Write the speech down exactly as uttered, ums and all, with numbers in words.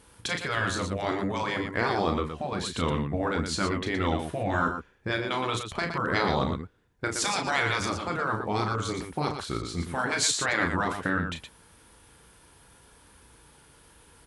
Particulars of one William Allen of Holystone, born in seventeen oh four, and known as Piper Allen, and celebrated as a hunter of otters and foxes, and for his strain of rough-haired